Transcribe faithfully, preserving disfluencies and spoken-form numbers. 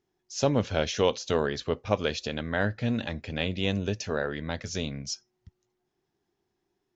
Some of her short stories were published in American and Canadian literary magazines.